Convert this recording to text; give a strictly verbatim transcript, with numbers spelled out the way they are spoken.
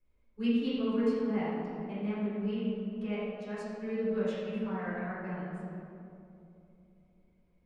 We keep over to left, and then when we get just through the bush, we fire our guns.